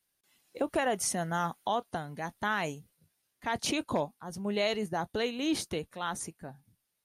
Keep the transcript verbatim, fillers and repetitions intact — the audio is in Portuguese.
Eu quero adicionar Otan Gattai Kachiko às mulheres da playlist clássica